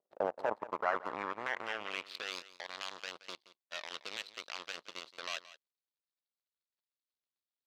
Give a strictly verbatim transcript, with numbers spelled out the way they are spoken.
or comparable road that you would not normally see on an unvented, uh, on a domestic unvented installation.